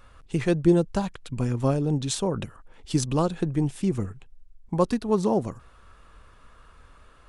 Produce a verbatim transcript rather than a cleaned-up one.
He had been attacked by a violent disorder. His blood had been fevered, but it was over.